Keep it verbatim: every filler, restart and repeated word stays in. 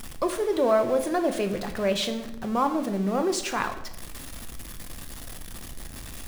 Over the door was another favorite decoration, a mom of an enormous trout.